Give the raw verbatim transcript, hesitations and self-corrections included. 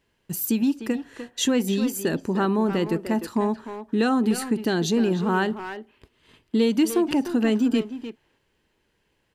civiques choisissent pour un mandat de quatre ans lors du scrutin général les deux cent quatre-vingt-dix députés